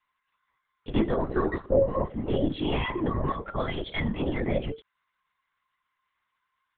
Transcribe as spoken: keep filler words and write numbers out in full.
It is also the home of Beijing Normal College and many other education